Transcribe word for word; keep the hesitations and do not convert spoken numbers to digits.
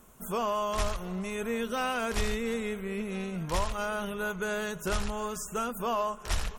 میری غریبی با اهل بیت مصطفی